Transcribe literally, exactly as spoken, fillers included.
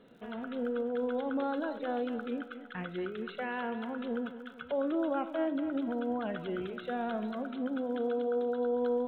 ọmọ ọlọ́jọ́ ìbí àjèyí ṣàmọ́dún olúwafẹ́mi mú àjèyí ṣàmọ́dún o.